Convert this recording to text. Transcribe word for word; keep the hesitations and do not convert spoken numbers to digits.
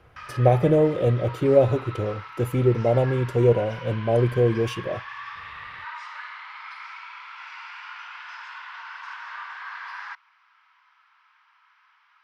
Nakano and Akira Hokuto defeated Manami Toyota and Mariko Yoshida.